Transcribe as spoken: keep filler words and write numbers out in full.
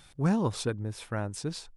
"Well," said Miss Frances,